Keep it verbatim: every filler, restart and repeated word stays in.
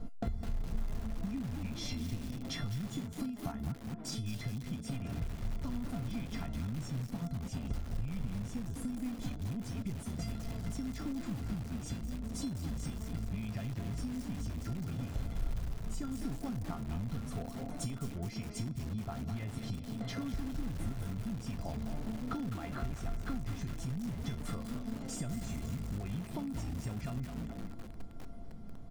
用力实力，成就非凡。启辰 P 七零，搭载日产明星发动机与领先的 C V T 无级变速器，将车重动力性、静力性与燃油经济性融为一体。加速换挡能顿挫，结合博世 九点一版 E S P 车中电子稳定系统，购买可享购置税减免政策。详询潍坊经销商。